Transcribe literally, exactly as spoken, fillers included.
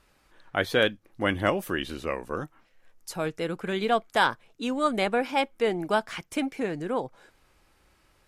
I said, when hell freezes over. 절대로 그럴 일 없다. It will never happen과 같은 표현으로